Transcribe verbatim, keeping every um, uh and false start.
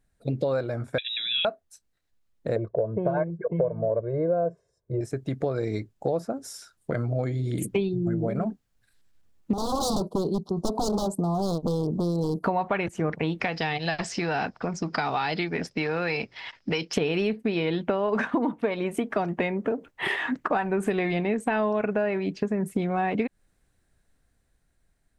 punto de la enfermedad, el Sí, contagio por sí, mordidas y ese tipo de cosas fue muy, muy sí. bueno. No, que, y tú te acuerdas, ¿no? De, de, de cómo apareció Rick allá en la ciudad con su caballo y vestido de, de sheriff y él todo como feliz y contento cuando se le viene esa horda de bichos encima. Yo